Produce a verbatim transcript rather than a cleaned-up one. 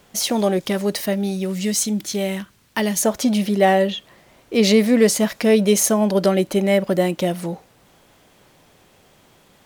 dans le caveau de famille, au vieux cimetière, à la sortie du village, et j'ai vu le cercueil descendre dans les ténèbres d'un caveau.